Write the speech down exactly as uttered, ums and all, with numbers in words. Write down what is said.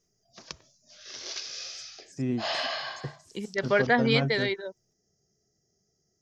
Sí, Y si te se portas portan bien, mal, te te- doy dos.